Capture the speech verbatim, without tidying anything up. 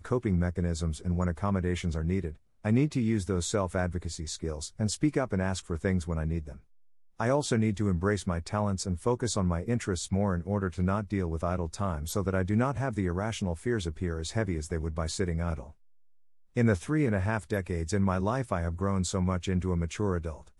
coping mechanisms, and when accommodations are needed, I need to use those self-advocacy skills and speak up and ask for things when I need them. I also need to embrace my talents and focus on my interests more in order to not deal with idle time so that I do not have the irrational fears appear as heavy as they would by sitting idle. In the three and a half decades in my life I have grown so much into a mature adult.